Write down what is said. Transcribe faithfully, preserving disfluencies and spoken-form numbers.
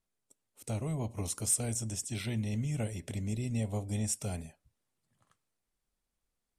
Второй вопрос касается достижения мира и примирения в Афганистане.